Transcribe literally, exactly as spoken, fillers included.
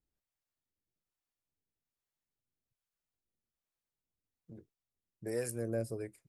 بإذن الله يا صديقي.